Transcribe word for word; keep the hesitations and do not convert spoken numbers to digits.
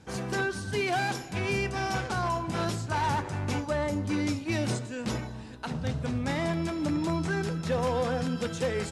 To see her even on the sly, the way you used to. I think the man in the moon's enjoying the chase.